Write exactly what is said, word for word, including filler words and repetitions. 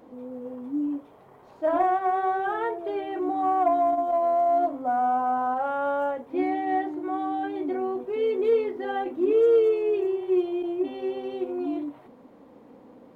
Сам ты молодец, мой друг, и не загинешь.